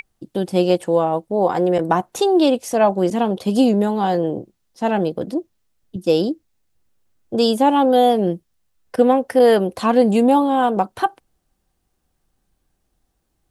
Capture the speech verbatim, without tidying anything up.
또 되게 좋아하고, 아니면 마틴 게릭스라고 이 사람 되게 유명한 사람이거든? 디제이. 근데 이 사람은 그만큼 다른 유명한 막 팝